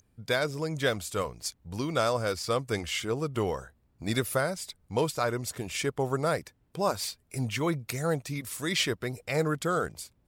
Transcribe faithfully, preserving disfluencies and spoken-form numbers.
Dazzling gemstones. Blue Nile has something she'll adore. Need it fast? Most items can ship overnight. Plus, enjoy guaranteed free shipping and returns.